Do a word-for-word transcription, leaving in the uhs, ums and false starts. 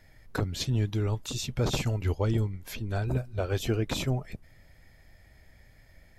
Comme signe de l'anticipation du royaume final, la résurrection est